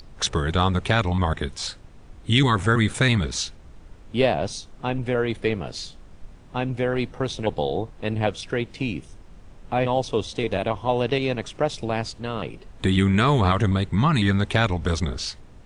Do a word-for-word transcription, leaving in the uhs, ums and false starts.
expert on the cattle markets. You are very famous. Yes, I'm very famous. I'm very personable and have straight teeth. I also stayed at a Holiday Inn Express last night. Do you know how to make money in the cattle business?